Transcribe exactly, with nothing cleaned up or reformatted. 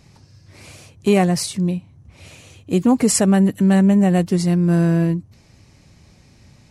et à l'assumer. Et donc ça m'amène à la deuxième euh,